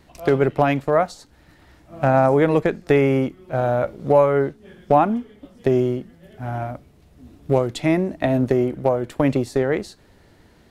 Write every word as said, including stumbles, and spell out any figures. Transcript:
do a bit of playing for us. Uh, we're going to look at the uh, Woe one, the uh, Woe ten and the Woe twenty series.